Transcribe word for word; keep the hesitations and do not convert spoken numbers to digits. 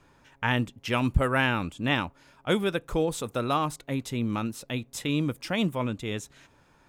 and jump around. Now, over the course of the last eighteen months, a team of trained volunteers